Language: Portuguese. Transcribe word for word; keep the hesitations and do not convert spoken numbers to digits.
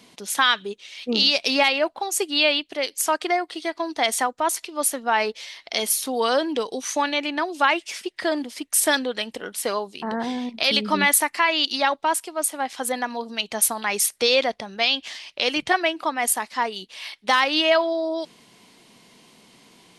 sabe? Sim. E, e aí eu conseguia ir pra... Só que daí o que que acontece? Ao passo que você vai é, suando, o fone ele não vai ficando, fixando dentro do seu ouvido. Ah, Ele entendi. começa a cair. E ao passo que você vai fazendo a movimentação na esteira também, ele também começa a cair. Daí eu